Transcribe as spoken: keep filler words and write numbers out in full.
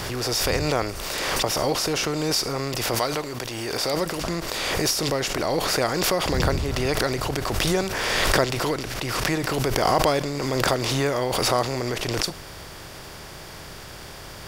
Users verändern. Was auch sehr schön ist, ähm, die Verwaltung über die Servergruppen ist zum Beispiel auch sehr einfach. Man kann hier direkt eine Gruppe kopieren, kann die, Gru die kopierte Gruppe bearbeiten. Man kann hier auch sagen, man möchte eine Zukunft